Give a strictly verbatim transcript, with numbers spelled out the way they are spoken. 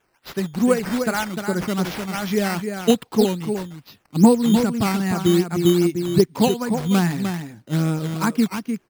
z tej druhej strany, ktoré sa nás snažia odkloniť. A modlím sa, Páne, aby, aby kdekoľvek sme, v akej